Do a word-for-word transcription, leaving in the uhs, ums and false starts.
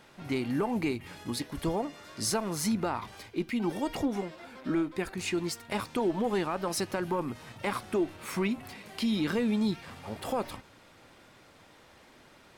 des Languet. Nous écouterons Zanzibar. Et puis nous retrouvons le percussionniste Erto Moreira dans cet album Erto Free qui réunit entre autres